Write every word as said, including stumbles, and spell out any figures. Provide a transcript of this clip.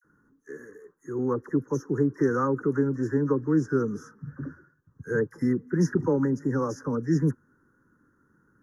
eu aqui eu posso reiterar o que eu venho dizendo há dois anos, é que principalmente em relação à desinformação,